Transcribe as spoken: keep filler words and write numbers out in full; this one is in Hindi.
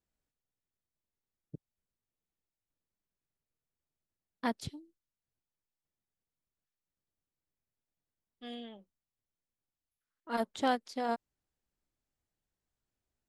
अच्छा। हम्म। अच्छा अच्छा।